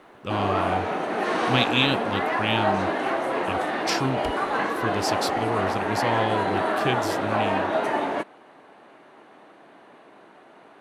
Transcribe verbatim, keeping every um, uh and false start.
uh, my aunt like ran a troop for this Explorers, and it was all like kids learning